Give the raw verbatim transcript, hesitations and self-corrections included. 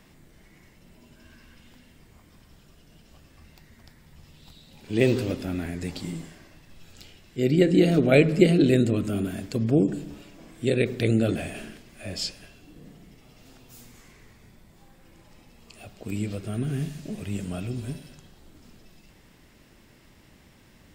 Length बताना है। देखिए एरिया दिया है, वाइड दिया है, लेंथ बताना है। तो बोर्ड ये रेक्टेंगल है, ऐसे आपको ये बताना है और ये मालूम है।